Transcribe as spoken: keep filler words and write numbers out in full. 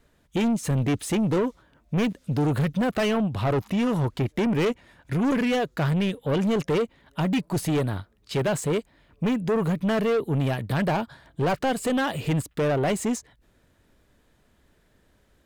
ᱤᱧ ᱥᱚᱱᱫᱤᱯ ᱥᱤᱝ ᱫᱚ ᱢᱤᱫ ᱫᱩᱨᱜᱷᱚᱴᱚᱱᱟ ᱛᱟᱭᱚᱢ ᱵᱷᱟᱨᱚᱛᱤᱭᱚ ᱦᱚᱠᱤ ᱴᱤᱢ ᱨᱮ ᱨᱩᱣᱟᱹᱲ ᱨᱮᱭᱟᱜ ᱠᱟᱹᱦᱱᱤ ᱚᱞ ᱧᱮᱞᱛᱮ ᱟᱹᱰᱤᱧ ᱠᱩᱥᱤᱭᱮᱱᱟ ᱪᱮᱫᱟᱜ ᱥᱮ ᱢᱤᱫ ᱫᱩᱨᱜᱷᱚᱴᱚᱱᱟ ᱨᱮ ᱩᱱᱤᱭᱟᱜ ᱰᱟᱸᱰᱟ ᱞᱟᱛᱟᱨ ᱥᱮᱱᱟᱜ ᱦᱤᱸᱥ ᱯᱮᱨᱟᱞᱟᱭᱥᱤᱥ